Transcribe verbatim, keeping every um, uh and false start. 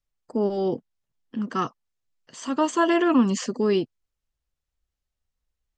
こう、なんか、探されるのにすごい